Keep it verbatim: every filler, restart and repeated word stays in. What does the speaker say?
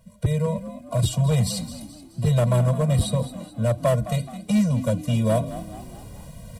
pero a su vez, de la mano con eso, la parte educativa